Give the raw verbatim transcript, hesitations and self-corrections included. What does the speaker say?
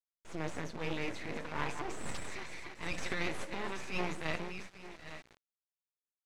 as we move through the crisis and experience all the things that